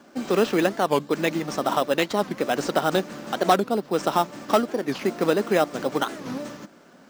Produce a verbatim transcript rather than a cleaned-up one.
තුර ශ්‍රී ලංකාව ගොඩනැගීම සඳහා වන ජාතික වැඩසටහන අද බඩුකලපුව සහ කළුතර දිස්ත්‍රික්කවල ක්‍රියාත්මක වුණා.